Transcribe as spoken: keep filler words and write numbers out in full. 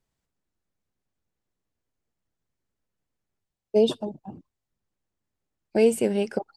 Oui, je comprends. Oui, c'est vrai.